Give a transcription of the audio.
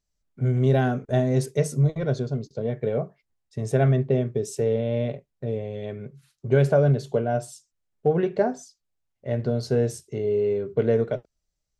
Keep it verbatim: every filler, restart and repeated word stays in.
Mira, eh, es, es muy graciosa mi historia, creo. Sinceramente, empecé, eh, yo he estado en escuelas públicas, entonces, eh, pues la educación